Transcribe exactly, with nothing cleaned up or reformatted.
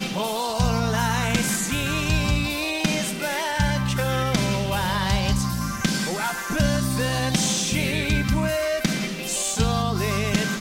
All I see is black or white, a perfect shape with solid